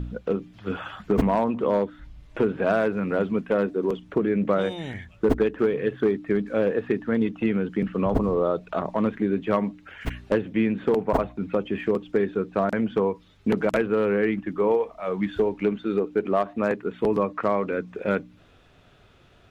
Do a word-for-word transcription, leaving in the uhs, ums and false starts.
uh, the, the amount of pizzazz and razzmatazz that was put in by mm. the Betway S A twenty team has been phenomenal. Uh, uh, honestly, the jump has been so vast in such a short space of time. So, you know, guys are ready to go. Uh, we saw glimpses of it last night, a sold-out crowd at, at